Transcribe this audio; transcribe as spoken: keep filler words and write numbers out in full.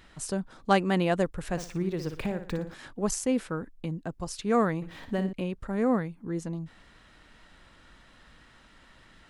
like many other professed readers of character, was safer in a posteriori than a priori reasoning.